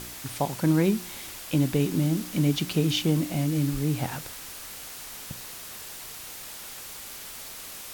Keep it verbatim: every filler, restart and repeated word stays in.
falconry, in abatement, in education, and in rehab.